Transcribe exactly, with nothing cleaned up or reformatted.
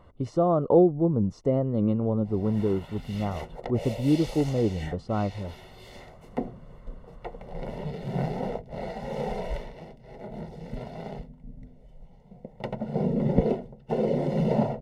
He saw an old woman standing in one of the windows looking out, with a beautiful maiden beside her.